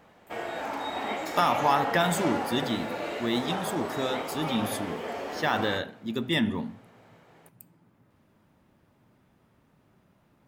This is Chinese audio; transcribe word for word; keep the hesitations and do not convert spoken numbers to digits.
大花甘肃紫堇为罂粟科紫堇属下的一个变种。